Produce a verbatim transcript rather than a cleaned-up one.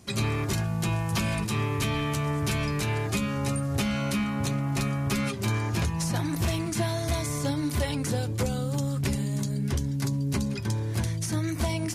Some things are lost, some things are broken. Some things